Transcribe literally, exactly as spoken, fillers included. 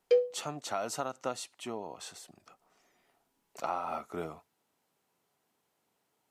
참 잘 살았다 싶죠. 하셨습니다. 아, 그래요.